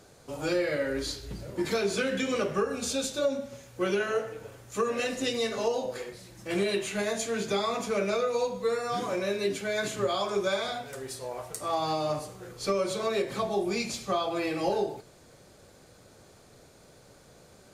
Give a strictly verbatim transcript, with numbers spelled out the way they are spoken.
theirs, because they're doing a Burton system where they're fermenting in oak and then it transfers down to another oak barrel and then they transfer out of that. Every so often. Uh, so it's only a couple weeks probably in oak.